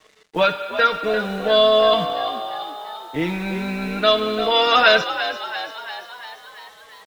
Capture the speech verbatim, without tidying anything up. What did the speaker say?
واتقوا الله إن الله